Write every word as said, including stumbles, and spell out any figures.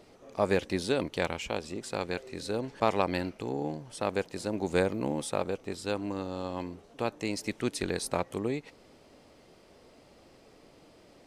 avertizăm, chiar așa zic, să avertizăm Parlamentul, să avertizăm Guvernul, să avertizăm toate instituțiile statului